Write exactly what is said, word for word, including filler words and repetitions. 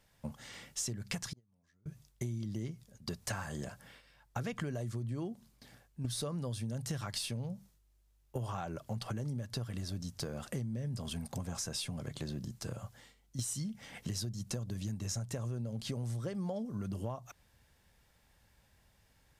C'est le quatrième enjeu et il est de taille. Avec le live audio, nous sommes dans une interaction orale entre l'animateur et les auditeurs, et même dans une conversation avec les auditeurs. Ici, les auditeurs deviennent des intervenants qui ont vraiment le droit